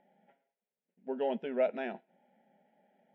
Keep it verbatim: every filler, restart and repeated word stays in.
we're going through right now.